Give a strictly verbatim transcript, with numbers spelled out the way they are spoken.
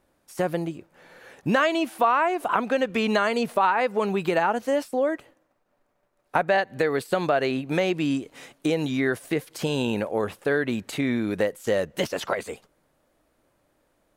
seventy. ninety-five? I'm going to be ninety-five when we get out of this, Lord? I bet there was somebody maybe in year fifteen or thirty-two that said, this is crazy.